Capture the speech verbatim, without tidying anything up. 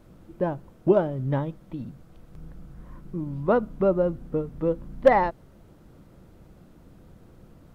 The one ninety. That